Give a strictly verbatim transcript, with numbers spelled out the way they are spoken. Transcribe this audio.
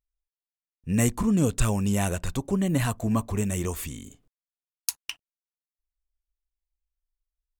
Naikuru nĩyo taũni ya gatatũ kũneneha kuma kũrĩ Nairobi.